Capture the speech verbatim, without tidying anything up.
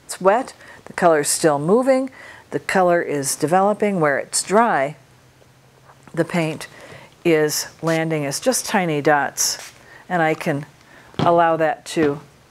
It's wet, the color is still moving, the color is developing. Where it's dry, the paint is landing as just tiny dots, and I can allow that to